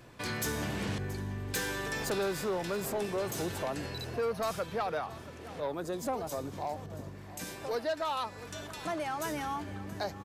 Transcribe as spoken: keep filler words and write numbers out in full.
这个是我们松格湖船，这个船很漂亮。我们先上船好，我先上啊，慢点哦，慢点哦。哎。